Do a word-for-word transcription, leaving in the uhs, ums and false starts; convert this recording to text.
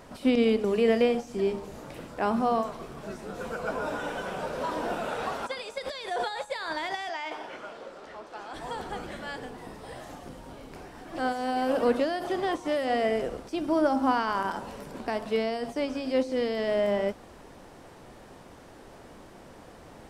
去努力的练习，然后这里是对的方向，来来来，好烦啊，你们。呃，我觉得真的是进步的话，感觉最近就是